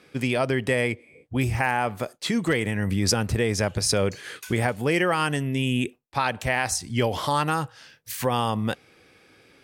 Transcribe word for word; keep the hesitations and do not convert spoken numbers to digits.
the other day, we have two great interviews on today's episode. We have later on in the podcast, Johanna from